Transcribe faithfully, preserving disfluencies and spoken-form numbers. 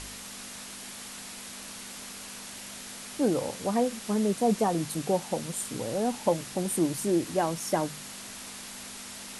是哦，我还我还没在家里煮过红薯诶，因为红红薯是要消